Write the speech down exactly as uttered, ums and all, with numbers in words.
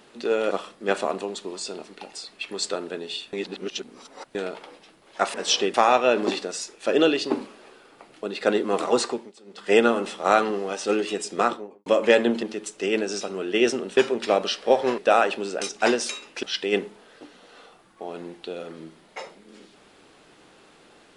Und, äh, mehr Verantwortungsbewusstsein auf dem Platz. Ich muss dann, wenn ich ja, als steht fahre, muss ich das verinnerlichen. Und ich kann nicht immer rausgucken zum Trainer und fragen, was soll ich jetzt machen? Wer nimmt denn jetzt den? Es ist einfach nur lesen und klipp und klar besprochen. Da, ich muss es alles verstehen. Und ähm,